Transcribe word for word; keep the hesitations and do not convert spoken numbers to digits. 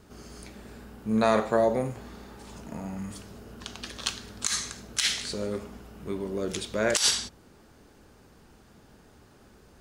not a problem. Um, so we will load this back.